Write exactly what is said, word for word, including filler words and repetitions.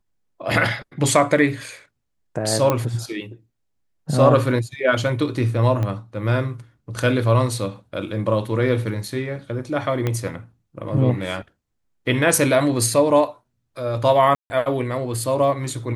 بص على التاريخ. الثورة تعال بص. الفرنسية. الثورة اه. الفرنسية عشان تؤتي ثمارها، تمام، وتخلي فرنسا الإمبراطورية الفرنسية، خدت لها حوالي مئة سنة على ما أظن ماشي. يعني. الناس اللي قاموا بالثورة، آه، طبعا أول ما قاموا بالثورة مسكوا